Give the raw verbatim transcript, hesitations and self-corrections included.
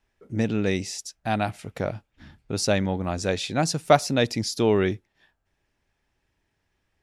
Middle East and Africa for the same organization. That's a fascinating story.